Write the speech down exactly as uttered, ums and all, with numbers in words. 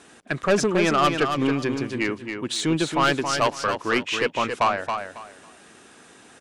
And presently an object loomed into view, which soon defined itself for a great ship on fire.